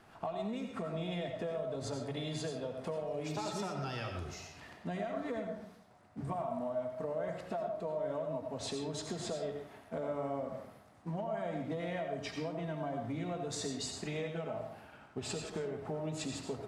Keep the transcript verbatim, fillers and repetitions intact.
Ali niko nije teo da zagrize, da to izvim. Šta sad najavljuš? Najavljujem dva moja projekta, to je odmah poslije Uskrsa. Moja ideja već godinama je bila da se iz Prijedora u Srpskoj Republici ispod